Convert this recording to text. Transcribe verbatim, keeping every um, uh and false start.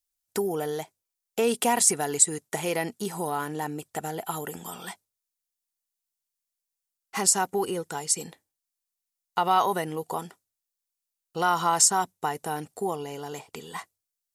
tuulelle, ei kärsivällisyyttä heidän ihoaan lämmittävälle auringolle. Hän saapuu iltaisin, avaa oven lukon, laahaa saappaitaan kuolleilla lehdillä.